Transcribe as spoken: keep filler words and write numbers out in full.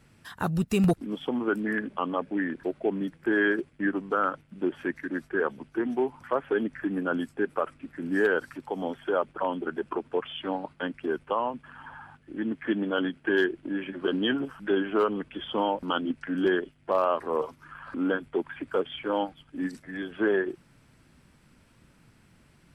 à Butembo. Nous sommes venus en appui au comité urbain de sécurité à Butembo face à une criminalité particulière qui commençait à prendre des proportions inquiétantes. Une criminalité juvénile, des jeunes qui sont manipulés par euh, l'intoxication usée